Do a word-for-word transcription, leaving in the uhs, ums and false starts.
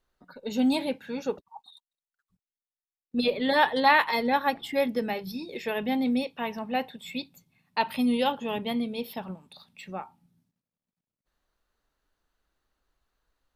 Je n'irai plus, je Mais là, là, à l'heure actuelle de ma vie, j'aurais bien aimé, par exemple là tout de suite, après New York, j'aurais bien aimé faire Londres, tu vois.